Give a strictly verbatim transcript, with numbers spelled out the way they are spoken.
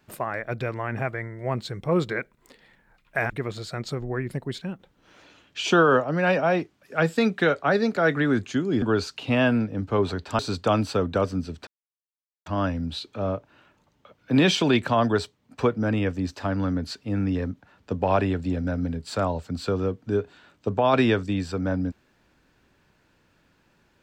a deadline, having once imposed it, and give us a sense of where you think we stand. Sure. I mean, I I, I think uh, I think I agree with Julie. Congress can impose a time. This has done so dozens of times. Uh, initially, Congress put many of these time limits in the um, the body of the amendment itself, and so the the, the body of these amendments